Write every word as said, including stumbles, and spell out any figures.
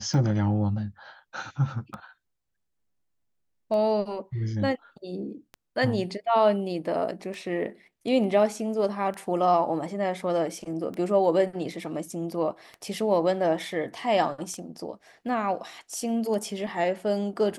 受得了我们，哦，是不是？那你那你嗯知道你的就是因为你知道星座它除了我们现在说的星座，比如说我问你是什么星座，其实我问的是太阳星座。那星座其实还分各种。